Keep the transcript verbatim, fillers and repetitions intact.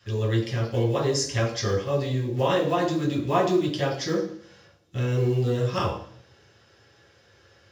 A little recap on what is capture. How do you? Why? Why do we do? Why do we capture? And uh, how?